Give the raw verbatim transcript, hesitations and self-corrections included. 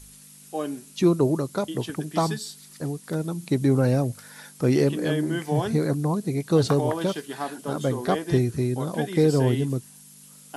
chưa đủ đợt cấp độ trung tâm. Em có nắm kịp điều này không? Tại vì em em theo em nói thì cái cơ sở vật chất à, bằng cấp thì thì nó ok rồi, nhưng mà